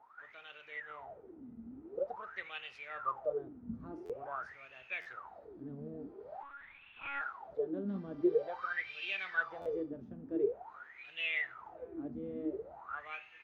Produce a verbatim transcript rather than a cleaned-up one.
પોતાના હૃદયને કૃતકૃત્ય માને છે એવા ભક્તોને ખાસ થોડા આશીર્વાદ આપ્યા છે. અને હું આ ચેનલના માધ્યમે ઇલેક્ટ્રોનિક મીડિયાના માધ્યમે જે દર્શન કરી અને આજે આ વાત